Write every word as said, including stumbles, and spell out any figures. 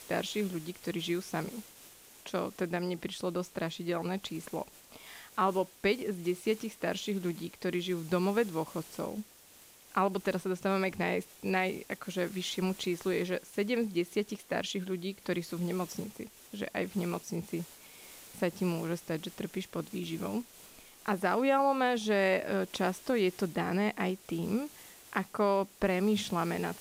starších ľudí, ktorí žijú sami. Čo teda mne prišlo dosť strašidelné číslo. Alebo päť z desiatich starších ľudí, ktorí žijú v domove dôchodcov. Alebo teraz sa dostávame k naj, naj, akože vyššiemu číslu, je, že sedem z desiatich starších ľudí, ktorí sú v nemocnici. Že aj v nemocnici sa ti môže stať, že trpíš pod výživou. A zaujalo ma, že často je to dané aj tým, ako premýšľame nad